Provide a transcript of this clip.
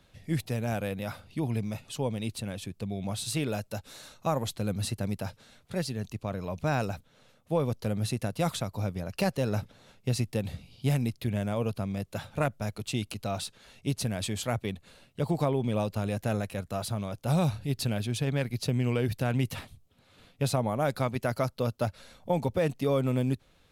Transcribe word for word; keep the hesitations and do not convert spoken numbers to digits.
yhteen ääreen ja juhlimme Suomen itsenäisyyttä muun muassa sillä, että arvostelemme sitä, mitä presidenttiparilla on päällä. Voivottelemme sitä, että jaksaako he vielä kätellä ja sitten jännittyneenä odotamme, että räppääkö Cheekki taas itsenäisyysräpin. Ja kuka lumilautailija tällä kertaa sanoo, että itsenäisyys ei merkitse minulle yhtään mitään. Ja samaan aikaan pitää katsoa, että onko Pentti Oinonen nyt